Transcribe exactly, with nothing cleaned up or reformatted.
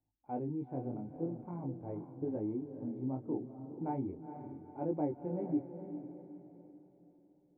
आरो निसा गोनांफोर फाहामथाय होजायै अनजिमाखौ नायो आरो बायफ्लेनाय